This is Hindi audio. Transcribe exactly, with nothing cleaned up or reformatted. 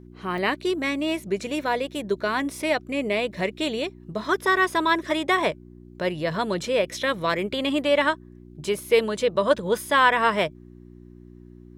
हालाँकि मैंने इस बिजली वाले की दुकान से अपने नए घर के लिए बहुत सारा सामान खरीदा है, पर यह मुझे एक्स्ट्रा वारंटी नहीं दे रहा, जिससे मुझे बहुत गुस्सा आ रहा है।